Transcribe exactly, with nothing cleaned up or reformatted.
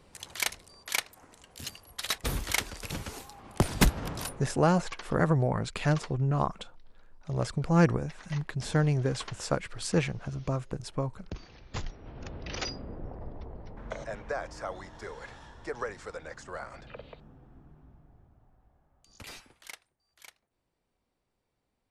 This last forevermore is cancelled not, unless complied with, and concerning this with such precision as above been spoken. And that's how we do it. Get ready for the next round.